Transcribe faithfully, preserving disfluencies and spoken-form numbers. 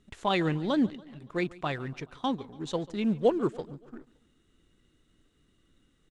The fire in London and the Great Fire in Chicago resulted in wonderful improvement.